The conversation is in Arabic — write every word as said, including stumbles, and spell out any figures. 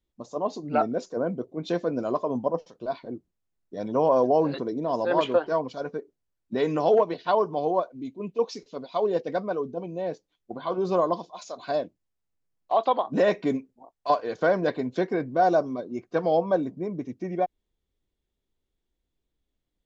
بس انا اقصد ان لا. الناس كمان بتكون شايفه ان العلاقه من بره شكلها حلو، يعني اللي هو واو انتوا لاقيين على ازاي؟ مش بعض فاهم. وبتاع ومش عارف ايه. لان هو بيحاول، ما هو بيكون توكسيك فبيحاول يتجمل قدام الناس وبيحاول يظهر العلاقه في احسن حال. اه طبعا. لكن اه فاهم، لكن فكره بقى لما يجتمعوا هما الاثنين بتبتدي بقى